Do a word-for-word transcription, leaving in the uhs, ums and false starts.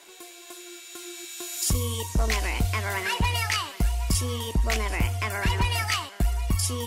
She will never ever run away. She will never ever run away. She